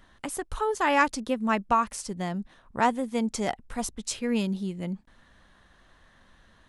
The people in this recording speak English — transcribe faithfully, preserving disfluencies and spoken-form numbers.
I suppose I ought to give my box to them rather than to Presbyterian heathen.